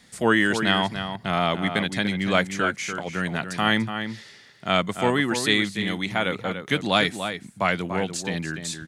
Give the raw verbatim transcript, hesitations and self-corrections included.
four years four now. Years now. Uh, we've been uh, attending we've been New Life Church, Church all during all that during time. That time. Uh, before, uh, before we were saved, you know, we had a, a, a good life by the world standards.